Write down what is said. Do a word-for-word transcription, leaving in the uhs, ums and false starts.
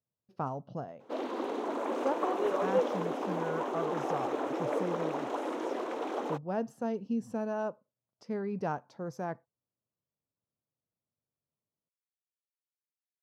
foul play. Some of the actions here are bizarre, to say the least. The website he set up, terry dot tersak